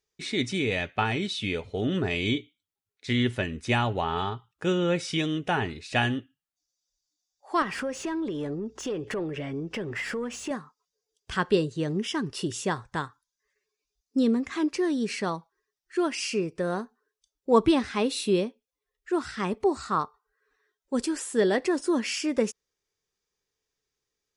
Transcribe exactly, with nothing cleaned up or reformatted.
世界白雪红梅，脂粉佳娃歌兴淡山。话说香菱见众人正说笑，他便迎上去笑道：你们看这一首，若使得，我便还学；若还不好，我就死了这作诗的